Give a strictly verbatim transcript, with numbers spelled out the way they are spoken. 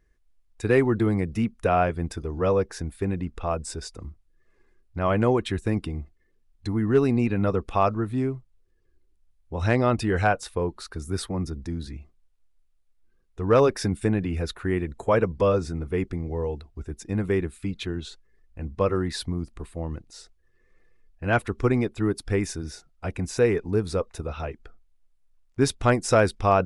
Today we're doing a deep dive into the RELX Infinity Pod system. Now I know what you're thinking. Do we really need another pod review? Well, hang on to your hats, folks, because this one's a doozy. The RELX Infinity has created quite a buzz in the vaping world with its innovative features and buttery smooth performance. And after putting it through its paces, I can say it lives up to the hype. This pint-sized pod